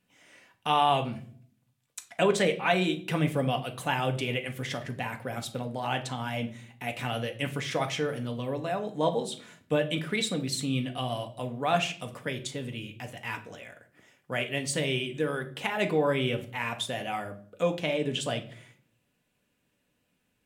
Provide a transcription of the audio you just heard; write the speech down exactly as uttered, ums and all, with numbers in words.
Um, I would say I, coming from a, a cloud data infrastructure background, spent a lot of time at kind of the infrastructure and the lower level levels, but increasingly we've seen a, a rush of creativity at the app layer, right? And I'd say there are a category of apps that are okay. They're just like